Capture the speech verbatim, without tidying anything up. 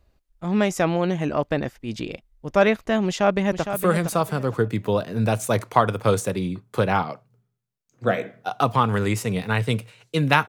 هم يسمونه الأوبن إف بي جي إيه وطريقته مشابهة for himself and other queer people, and that's like part of the post that he put out right upon releasing it. And I think in that